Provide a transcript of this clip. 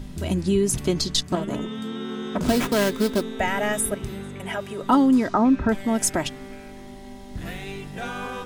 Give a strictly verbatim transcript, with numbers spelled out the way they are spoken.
and used vintage clothing. A place where a group of badass ladies can help you own your own personal expression.